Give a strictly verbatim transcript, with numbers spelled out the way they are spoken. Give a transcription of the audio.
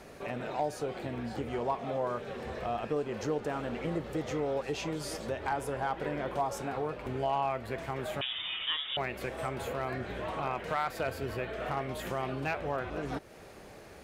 And it also can give you a lot more uh, ability to drill down into individual issues that as they're happening across the network. Logs, it comes from points, it comes from uh, processes, it comes from network.